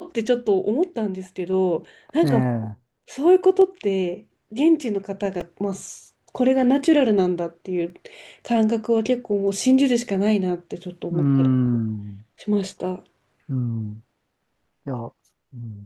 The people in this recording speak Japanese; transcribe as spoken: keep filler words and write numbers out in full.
ってちょっと思ったんですけど、なんかええそういうことって現地の方が、まあ、すこれがナチュラルなんだっていう感覚は結構もう信じるしかないなってちょっとうー思ったりん、しました。うん。いや、うん